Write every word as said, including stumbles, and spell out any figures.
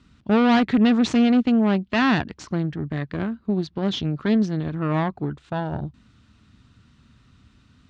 "Oh, I could never say anything like that!" exclaimed Rebecca, who was blushing crimson at her awkward fall.